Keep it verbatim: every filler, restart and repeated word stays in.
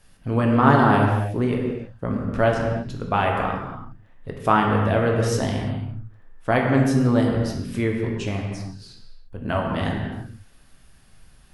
And when mine eye fleeth from the present to the bygone, it findeth ever the same, fragments and limbs and fearful chances, but no men.